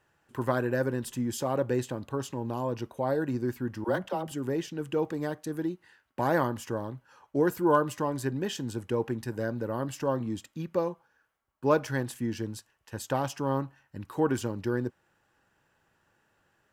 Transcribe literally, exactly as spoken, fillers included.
provided evidence to U S A D A based on personal knowledge acquired either through direct observation of doping activity by Armstrong or through Armstrong's admissions of doping to them that Armstrong used E P O, blood transfusions, testosterone, and cortisone during the